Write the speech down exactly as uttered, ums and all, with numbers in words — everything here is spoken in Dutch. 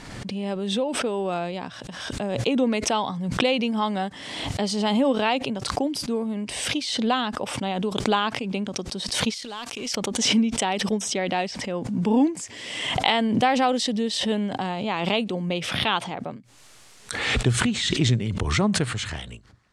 Die hebben zoveel uh, ja, uh, edelmetaal aan hun kleding hangen. Uh, ze zijn heel rijk en dat komt door hun Friese laak. Of nou ja, door het laken. Ik denk dat dat dus het Friese laken is. Want dat is in die tijd rond het jaar duizend heel beroemd. En daar zouden ze dus hun uh, ja, rijkdom mee vergaat hebben. De Fries is een imposante verschijning.